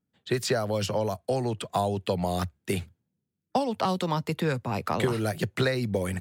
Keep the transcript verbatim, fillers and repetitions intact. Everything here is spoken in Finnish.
Sitten siellä voisi olla olutautomaatti. Olutautomaatti työpaikalla. Kyllä, ja Playboyn